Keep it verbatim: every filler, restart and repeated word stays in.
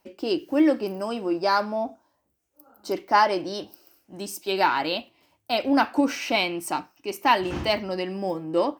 che quello che noi vogliamo cercare di, di spiegare è una coscienza che sta all'interno del mondo